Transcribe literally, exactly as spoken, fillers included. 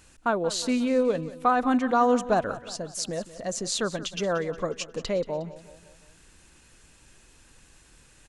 "I will see you and five hundred dollars better," said Smith as his servant Jerry approached the table.